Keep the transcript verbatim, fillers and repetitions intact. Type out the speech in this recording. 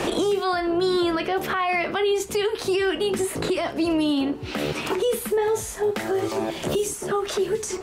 evil and mean like a pirate, but he's too cute. He just can't be mean. He smells so good. He's so cute.